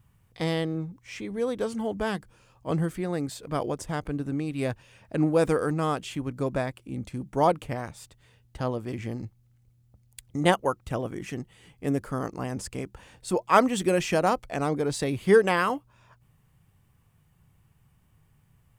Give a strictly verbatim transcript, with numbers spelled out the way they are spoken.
And she really doesn't hold back on her feelings about what's happened to the media and whether or not she would go back into broadcast television, network television in the current landscape. So I'm just going to shut up and I'm going to say here now,